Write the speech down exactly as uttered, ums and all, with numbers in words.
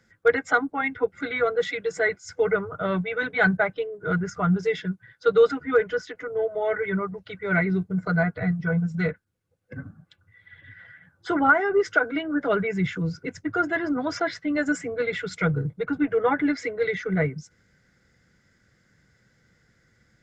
But at some point, hopefully on the She Decides forum, uh, we will be unpacking uh, this conversation. So those of you interested to know more, you know, do keep your eyes open for that and join us there. So why are we struggling with all these issues? It's because there is no such thing as a single issue struggle, because we do not live single issue lives.